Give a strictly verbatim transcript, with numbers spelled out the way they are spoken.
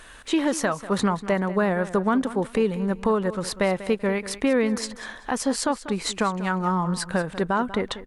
She herself was not then aware of the wonderful feeling the poor little spare figure experienced as her softly strong young arms curved about it.